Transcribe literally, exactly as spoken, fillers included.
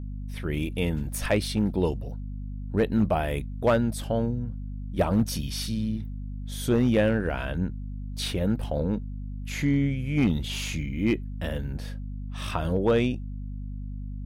three in Caixin Global, written by Guan Cong, Yang Jixi, Sun Yanran, Qian Tong, Qu Yunxu, and Han Wei.